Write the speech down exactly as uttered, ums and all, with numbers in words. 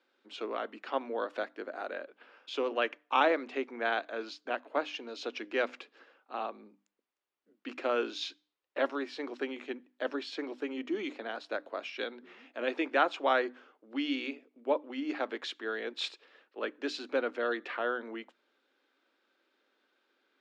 so I become more effective at it. So like I am taking that as that question as such a gift, um, because every single thing you can, every single thing you do, you can ask that question. And I think that's why we, what we have experienced, like this has been a very tiring week